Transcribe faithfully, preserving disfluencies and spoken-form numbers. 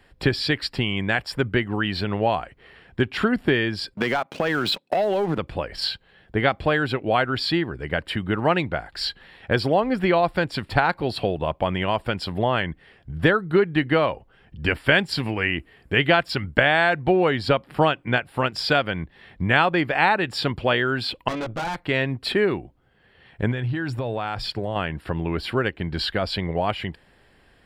to sixteen. That's the big reason why. The truth is they got players all over the place. They got players at wide receiver. They got two good running backs. As long as the offensive tackles hold up on the offensive line, they're good to go. Defensively, they got some bad boys up front in that front seven. Now they've added some players on the back end too. And then here's the last line from Louis Riddick in discussing Washington.